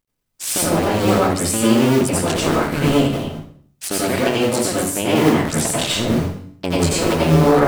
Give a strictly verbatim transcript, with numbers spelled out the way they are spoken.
So what you are perceiving is what you are creating. So you're able to expand that perception into a more